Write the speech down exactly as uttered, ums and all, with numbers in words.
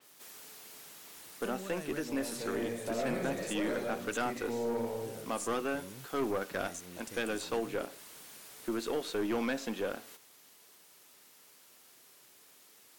But I think it is necessary to send back to you Epaphroditus, my brother, co-worker, and fellow soldier, who is also your messenger.